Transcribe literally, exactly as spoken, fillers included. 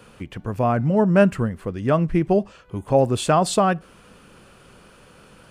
to provide more mentoring for the young people who call the Southside